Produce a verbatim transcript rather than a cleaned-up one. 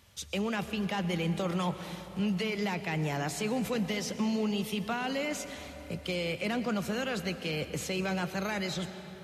en una finca del entorno de La Cañada. Según fuentes municipales que eran conocedoras de que se iban a cerrar esos